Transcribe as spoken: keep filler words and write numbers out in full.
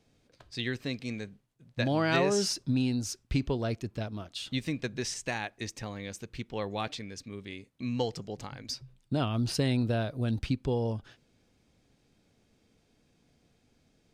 So you're thinking that, that more this, hours means people liked it that much. You think that this stat is telling us that people are watching this movie multiple times? No, I'm saying that when people